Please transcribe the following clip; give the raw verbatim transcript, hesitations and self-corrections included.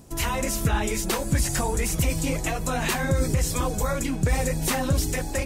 Tightest, flyest, dopest, coldest, take you ever heard. That's my word, you better tell them step they